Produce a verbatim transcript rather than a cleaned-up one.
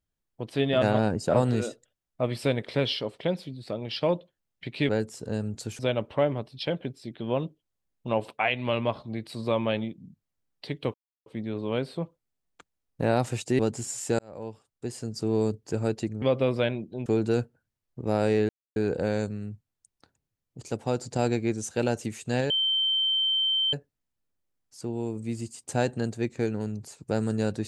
Vor zehn Jahren hab, Ja, ich auch hatte, nicht, habe ich seine Clash of Clans Videos angeschaut. Piqué weil es ähm, zu in seiner Prime hat die Champions League gewonnen. Und auf einmal machen die zusammen ein TikTok-Video, so weißt du? Ja, verstehe, aber das ist ja auch ein bisschen so der heutigen War da sein, Schulde, weil ähm, ich glaube, heutzutage geht es relativ schnell, so wie sich die Zeiten entwickeln und weil man ja durch